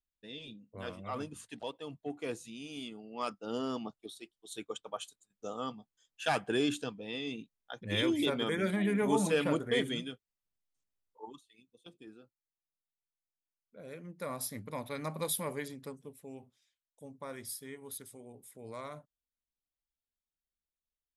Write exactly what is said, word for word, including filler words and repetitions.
Tem, ah, além do futebol, tem um pokerzinho, uma dama, que eu sei que você gosta bastante de dama, xadrez também. Aqui, é, o xadrez amigo, a gente já jogou você muito é muito bem-vindo. Né? Oh, sim, com certeza. É, então, assim, pronto. Na próxima vez, então, que eu for comparecer, você for, for lá.